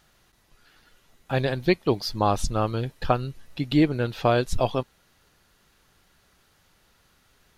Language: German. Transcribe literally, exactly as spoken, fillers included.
Eine Entwicklungsmaßnahme kann gegebenenfalls auch im